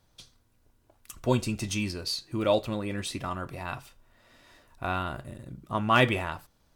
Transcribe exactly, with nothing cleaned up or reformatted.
pointing to Jesus, who would ultimately intercede on our behalf, uh, on my behalf.